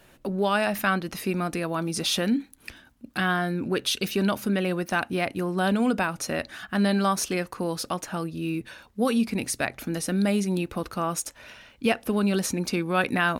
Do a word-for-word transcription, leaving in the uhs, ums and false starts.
why I founded the Female D I Y Musician, and which, if you're not familiar with that yet, you'll learn all about it. And then lastly, of course, I'll tell you what you can expect from this amazing new podcast. Yep, the one you're listening to right now.